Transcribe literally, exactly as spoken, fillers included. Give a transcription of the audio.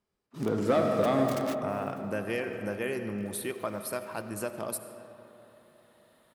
بالظبط اه. آه، ده غير ده غير ان الموسيقى نفسها في حد ذاتها اصلا